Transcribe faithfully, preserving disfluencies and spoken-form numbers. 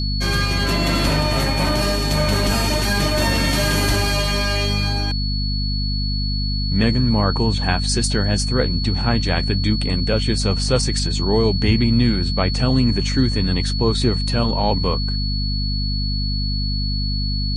Meghan Markle's half-sister has threatened to hijack the Duke and Duchess of Sussex's royal baby news by telling the truth in an explosive tell-all book.